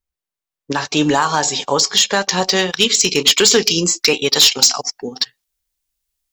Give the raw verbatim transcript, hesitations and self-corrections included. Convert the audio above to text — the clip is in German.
Nachdem Lara sich ausgesperrt hatte, rief sie den Schlüsseldienst, der ihr das Schloss aufbohrte.